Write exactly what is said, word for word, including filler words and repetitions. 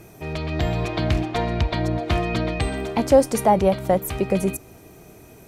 I chose to study at F I T S because it's